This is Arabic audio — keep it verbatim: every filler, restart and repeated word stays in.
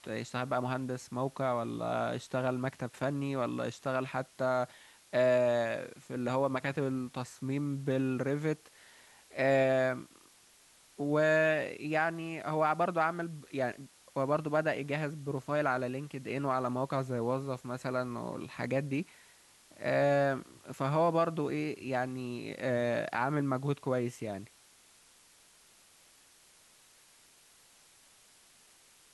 يشتغل بقى مهندس موقع، ولا يشتغل مكتب فني، ولا يشتغل حتى آه، في اللي هو مكاتب التصميم بالريفت. آه، ويعني هو برضو عمل ب- يعني هو برضو بدأ يجهز بروفايل على لينكد ان وعلى مواقع زي وظف مثلا والحاجات دي. آه، فهو برضو ايه يعني آه، عامل مجهود كويس يعني.